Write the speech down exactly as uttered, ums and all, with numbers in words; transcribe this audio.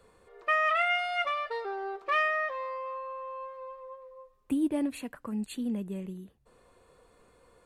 Týden však končí nedělí.